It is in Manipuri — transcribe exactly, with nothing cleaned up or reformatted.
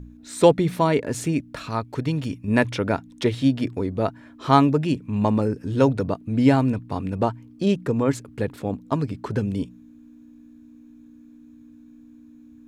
ꯁꯣꯄꯤꯐꯥꯏ ꯑꯁꯤ ꯊꯥ ꯈꯨꯗꯤꯡꯒꯤ ꯅꯠꯇ꯭ꯔꯒ ꯆꯍꯤꯒꯤ ꯑꯣꯏꯕ ꯍꯥꯡꯕꯒꯤ ꯃꯃꯜ ꯂꯧꯗꯕ ꯃꯤꯌꯥꯝꯅ ꯄꯥꯝꯅꯕ ꯏ ꯀꯃꯔꯁ ꯄ꯭ꯂꯦꯠꯐꯣꯔꯝ ꯑꯃꯒꯤ ꯈꯨꯗꯝꯅꯤ꯫